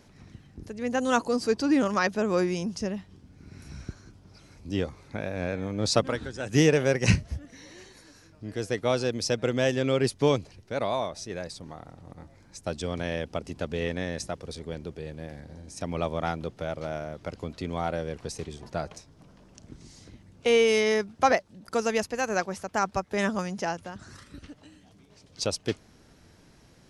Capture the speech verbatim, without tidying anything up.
Sta diventando una consuetudine ormai per voi vincere. Dio, eh, non, non saprei cosa dire perché in queste cose è sempre meglio non rispondere, però sì dai, insomma, stagione è partita bene, sta proseguendo bene, stiamo lavorando per, per continuare ad avere questi risultati. E vabbè, cosa vi aspettate da questa tappa appena cominciata? Ci aspettiamo